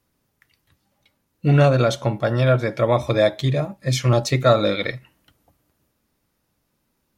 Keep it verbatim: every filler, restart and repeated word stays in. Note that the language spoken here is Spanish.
Una de las compañeras de trabajo de Akira es una chica alegre.